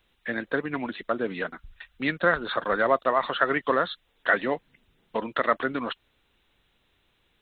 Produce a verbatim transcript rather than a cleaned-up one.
en el término municipal de Viana. Mientras desarrollaba trabajos agrícolas, cayó por un terraplén de unos